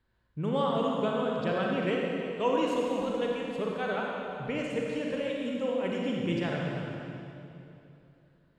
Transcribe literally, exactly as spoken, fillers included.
ᱱᱚᱣᱟ ᱟᱹᱨᱩ ᱜᱟᱱᱚᱜ ᱡᱟᱞᱟᱱᱤ ᱨᱮ ᱠᱟᱹᱣᱰᱤ ᱥᱚᱯᱚᱦᱚᱫ ᱞᱟᱹᱜᱤᱫ ᱥᱚᱨᱠᱟᱨᱟᱜ ᱵᱮᱥᱟᱹᱠᱷᱤᱭᱟᱹᱛ ᱨᱮ ᱤᱧ ᱫᱚ ᱟᱹᱰᱤᱜᱤᱧ ᱵᱮᱡᱟᱨ ᱟᱠᱟᱱᱟ ᱾